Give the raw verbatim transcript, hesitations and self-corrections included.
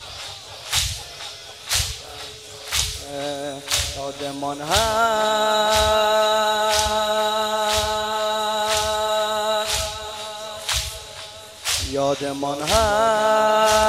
شادمان هست یادمان هست